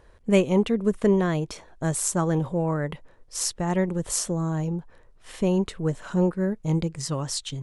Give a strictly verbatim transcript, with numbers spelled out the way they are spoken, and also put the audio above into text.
They entered with the night, a sullen horde, spattered with slime, faint with hunger and exhaustion.